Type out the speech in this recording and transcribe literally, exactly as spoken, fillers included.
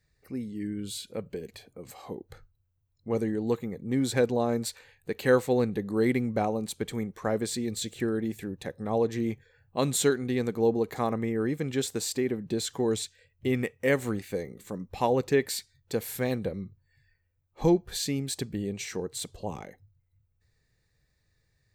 use a bit of hope. Whether you're looking at news headlines, the careful and degrading balance between privacy and security through technology, uncertainty in the global economy, or even just the state of discourse in everything from politics to fandom, hope seems to be in short supply.